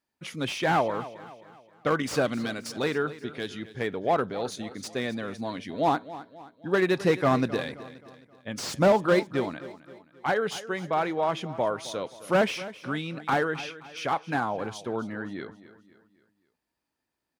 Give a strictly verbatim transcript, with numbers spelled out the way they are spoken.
from the shower thirty-seven minutes later because you pay the water bill so you can stay in there as long as you want. You're ready to take on the day and smell great doing it. Irish Spring Body Wash and Bar Soap. Fresh, green, Irish. Shop now at a store near you.